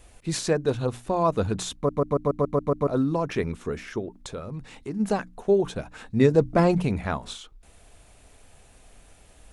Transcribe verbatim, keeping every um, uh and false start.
He said that her father had spot a lodging for a short term in that quarter near the banking house.